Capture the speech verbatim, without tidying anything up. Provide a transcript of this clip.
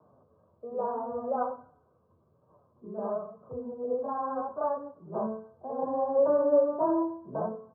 La la la ti la ba la la la la